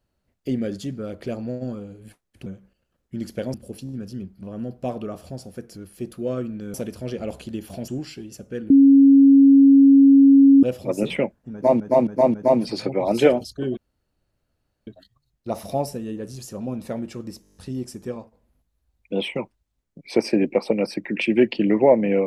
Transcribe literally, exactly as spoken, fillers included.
Et il m'a dit, bah, clairement, euh, vu ton- une expérience de profil, il m'a dit, mais vraiment, pars de la France, en fait, fais-toi une à l'étranger. Alors qu'il est France-souche, il s'appelle vrai Ah, bien français. sûr. Il m'a dit, Non, il m'a dit, il non, m'a dit, il non, m'a dit, non, mais ça serait fais-toi, pas parce, Ranger, hein. parce que la France, il a il a dit, c'est vraiment une fermeture d'esprit, et cetera. Bien sûr. Ça, c'est des personnes assez cultivées qui le voient, mais euh,